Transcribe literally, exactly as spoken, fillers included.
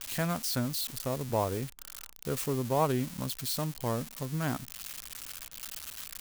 cannot sense without a body, therefore the body must be some part of man.